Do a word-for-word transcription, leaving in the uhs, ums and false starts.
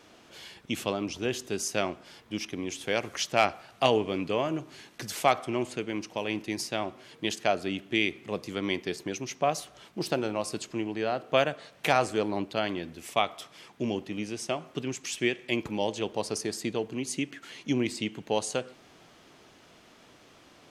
E falamos da estação dos Caminhos de Ferro, que está ao abandono, que de facto não sabemos qual é a intenção, neste caso a I P, relativamente a esse mesmo espaço, mostrando a nossa disponibilidade para, caso ele não tenha de facto uma utilização, podemos perceber em que moldes ele possa ser cedido ao município e o município possa